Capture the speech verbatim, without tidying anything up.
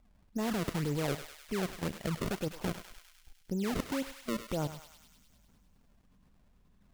Now turned away, fearful and purple hope. The mischief was done.